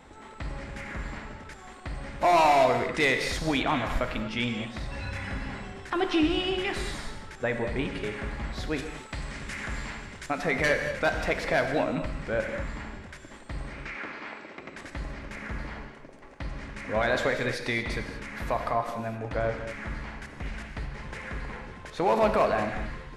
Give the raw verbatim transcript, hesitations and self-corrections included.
Oh, it did. Sweet. I'm a fucking genius. I'm a genius. Label B key. Sweet. That, take care, that takes care of one, but... Right, let's wait for this dude to fuck off and then we'll go. So what have I got then?